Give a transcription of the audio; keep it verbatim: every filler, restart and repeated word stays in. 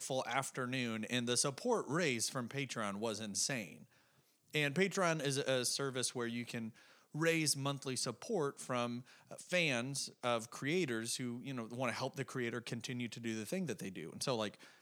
full afternoon, and the support raise from Patreon was insane. And Patreon is a service where you can raise monthly support from fans of creators who, you know, want to help the creator continue to do the thing that they do. And so, like,